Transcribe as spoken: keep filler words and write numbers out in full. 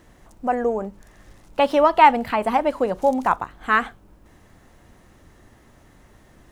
บอลลูนแกคิดว่าแกเป็นใครจะให้ไปคุยกับผู้กำกับอะฮะ